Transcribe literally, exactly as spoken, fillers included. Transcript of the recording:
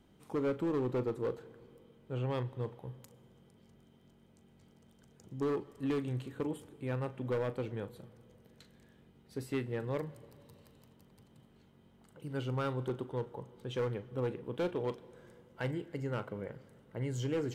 Клавиатуры вот этот вот. Нажимаем кнопку. Был легенький хруст, и она туговато жмется. Соседняя норм. И нажимаем вот эту кнопку. Сначала нет, давайте вот эту вот. Они одинаковые. Они с железочкой.